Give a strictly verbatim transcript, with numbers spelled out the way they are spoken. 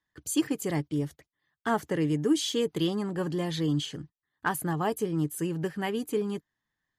психотерапевт, автор и ведущая тренингов для женщин, основательница и вдохновительница